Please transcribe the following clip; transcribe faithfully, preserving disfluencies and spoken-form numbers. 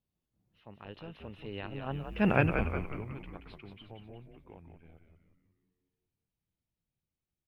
Vom Alter von vier Jahren an kann eine Behandlung mit Wachstumshormonen begonnen werden.